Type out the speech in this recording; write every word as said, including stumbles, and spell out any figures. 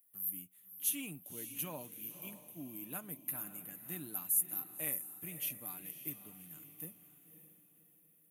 cinque giochi in cui la meccanica dell'asta è principale e dominante.